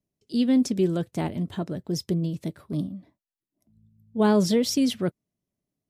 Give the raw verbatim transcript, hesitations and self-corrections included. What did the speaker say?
Even to be looked at in public was beneath a queen. While Xerxes